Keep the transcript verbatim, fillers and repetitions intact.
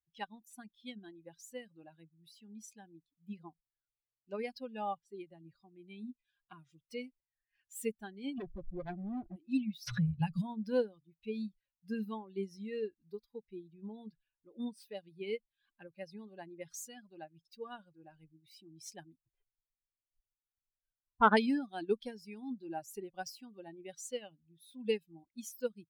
quarante-cinquième anniversaire de la révolution islamique d'Iran. L'ayatollah Sayyid Ali Khamenei a ajouté « Cette année, le peuple iranien a illustré la grandeur du pays devant les yeux d'autres pays du monde le onze février à l'occasion de l'anniversaire de la victoire de la révolution islamique. » Par ailleurs, à l'occasion de la célébration de l'anniversaire du soulèvement historique